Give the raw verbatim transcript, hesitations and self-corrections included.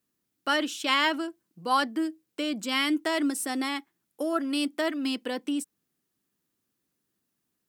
पर शैव, बौद्ध ते जैन धर्म सनै होरनें धर्में प्रति